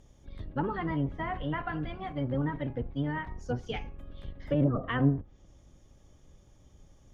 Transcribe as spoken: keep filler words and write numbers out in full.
Vamos a analizar la pandemia desde una perspectiva social, pero a